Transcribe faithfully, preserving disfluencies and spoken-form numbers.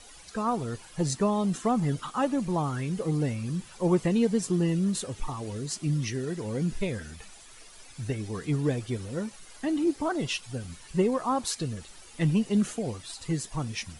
scholar has gone from him, either blind or lame, or with any of his limbs or powers injured or impaired. They were irregular, and he punished them. They were obstinate, and he enforced his punishment.